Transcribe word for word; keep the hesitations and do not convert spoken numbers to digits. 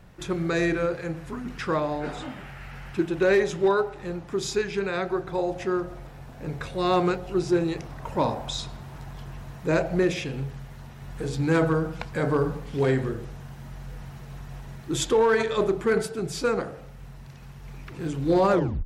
tomato and fruit trials, to today's work in precision agriculture and climate-resilient crops. That mission has never, ever wavered. The story of the Princeton Center is one